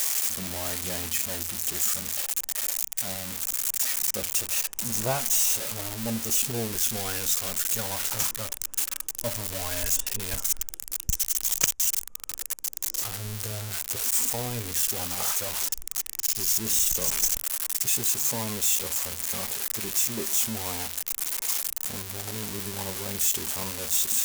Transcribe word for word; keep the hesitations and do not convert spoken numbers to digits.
from wide range may be different. Um, but that's uh, one of the smallest wires I've got of the other wires here. And uh, the finest one I've got is this stuff. This is the finest stuff I've got, but it's Litz wire, and I don't really want to waste it on this.